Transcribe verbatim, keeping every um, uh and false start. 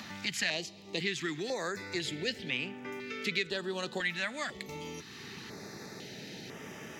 It says that his reward is with me to give to everyone according to their work.